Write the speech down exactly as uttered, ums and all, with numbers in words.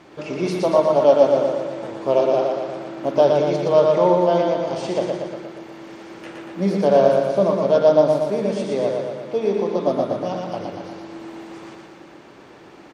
キリストの体だ。体、またキリストは教会の頭だ。自らその体の救い主であるということなのがあります。